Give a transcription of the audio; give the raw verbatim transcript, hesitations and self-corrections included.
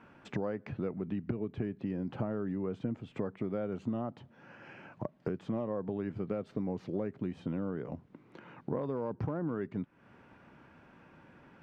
strike that would debilitate the entire U S infrastructure. That is not, it's not our belief that that's the most likely scenario. Rather, our primary concern